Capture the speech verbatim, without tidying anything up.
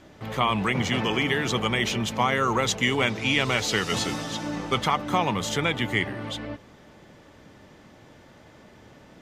Com brings you the leaders of the nation's fire, rescue, and E M S services, the top columnists and educators.